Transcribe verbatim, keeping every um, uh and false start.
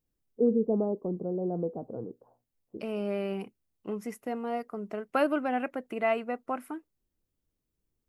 Un sistema de control en la mecatrónica. Sí. Eh, un sistema de control. ¿Puedes volver a repetir A y B, porfa?